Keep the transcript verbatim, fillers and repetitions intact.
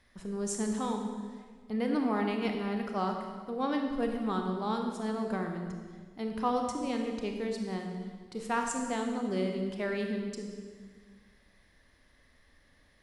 Jonathan was sent home, and in the morning at nine o'clock the woman put him on a long flannel garment, and called to the undertaker's men to fasten down the lid and carry him to